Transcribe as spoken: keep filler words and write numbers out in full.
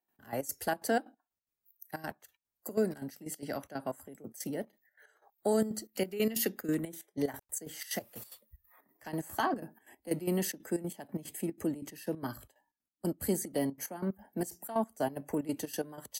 Eisplatte. Er hat Grönland schließlich auch darauf reduziert. Und der dänische König lacht sich scheckig. Keine Frage, der dänische König hat nicht viel politische Macht. Und Präsident Trump missbraucht seine politische Macht